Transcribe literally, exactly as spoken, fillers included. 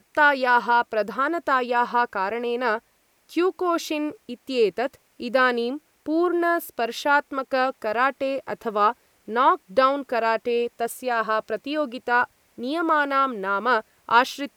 सप्तायाः प्रधानतायाः कारणेन क्यूकोशिन् इत्येतत् इदानीं पूर्ण स्पर्शात्मक कराटे अथवा नाक् डौन् कराटे तस्याः प्रतियोगिता नियमानां नाम आश्रित्य